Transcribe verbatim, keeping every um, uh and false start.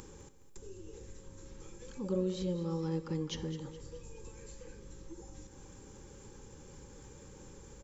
Грузия, Малая Кончали.